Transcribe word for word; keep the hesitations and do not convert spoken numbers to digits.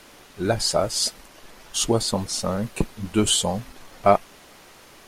Lassas, soixante-cinq, deux cents à